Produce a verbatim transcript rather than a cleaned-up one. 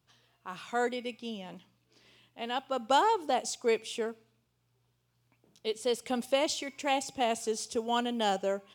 I heard it again. And up above that scripture, it says, confess your trespasses to one another